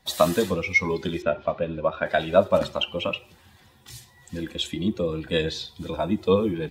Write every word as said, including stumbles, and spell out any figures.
bastante, por eso suelo utilizar papel de baja calidad para estas cosas. Del que es finito, del que es delgadito y de